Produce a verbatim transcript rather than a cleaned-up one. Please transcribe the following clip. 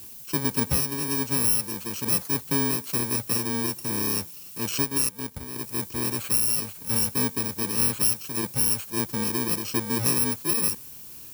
should be compatible with religion, they should have fifteen minutes over thirty-year career. It should not be politically politicized, and I think that if it has actually passed through committee, that it should be heard on the floor.